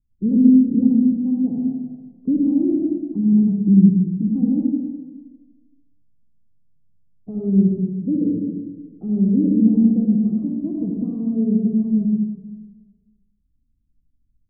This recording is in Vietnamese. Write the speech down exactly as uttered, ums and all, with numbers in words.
Linh linh lanh lẹ, cứ thấy à ừ, nó hay lắm. Ờ, ví dụ ờ, ví dụ như là anh chơi một khoảng cách rất là xa hay là